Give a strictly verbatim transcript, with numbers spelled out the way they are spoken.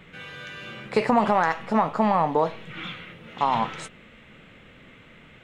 Okay, come on, come on, come on, come on, boy. Aw.